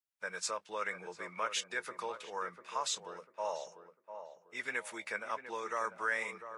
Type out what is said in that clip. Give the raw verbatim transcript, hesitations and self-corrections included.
then its uploading will be much difficult or impossible at all. Even if we can upload our brain,